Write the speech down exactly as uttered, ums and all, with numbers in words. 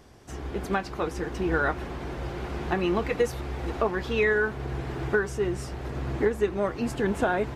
It's much closer to Europe. I mean, look at this over here versus here's the more eastern side.